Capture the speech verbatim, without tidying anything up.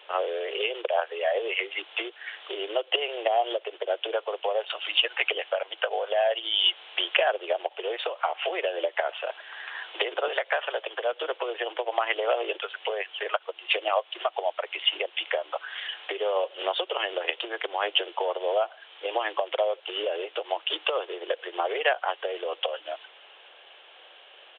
eh, hembras de aves, es decir, eh, no tengan la temperatura corporal suficiente que les permita volar y picar, digamos, pero eso afuera de la casa. Dentro de la casa la temperatura puede ser un poco más elevada y entonces pueden ser las condiciones óptimas como para que sigan picando. Pero nosotros en los estudios que hemos hecho en Córdoba hemos encontrado actividad de estos mosquitos desde la primavera hasta el otoño.